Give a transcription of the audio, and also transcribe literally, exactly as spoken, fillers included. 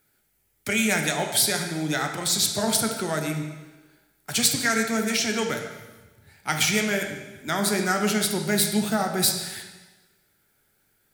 prijať a obsiahnuť a proste sprostredkovať im. A častokrát je to aj v dnešnej dobe. Ak žijeme naozaj náboženstvo bez ducha a bez